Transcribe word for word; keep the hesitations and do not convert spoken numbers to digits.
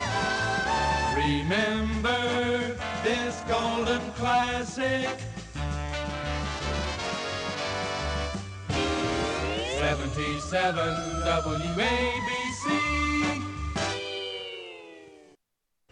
Remember this golden classic. seventy-seven W A B C.